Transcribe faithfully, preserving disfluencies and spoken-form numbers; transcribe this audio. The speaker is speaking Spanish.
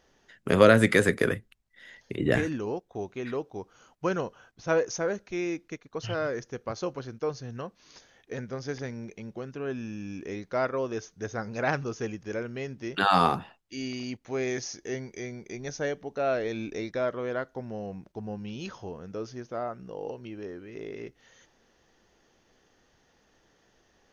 Mejor así que se quede. Y Qué ya. loco, qué loco. Bueno, ¿sabe- ¿sabes qué, qué, qué cosa este, pasó? Pues entonces, ¿no? Entonces en- encuentro el, el carro des- desangrándose literalmente. No. Y pues en, en, en esa época el, el carro era como, como mi hijo. Entonces yo estaba, no, mi bebé.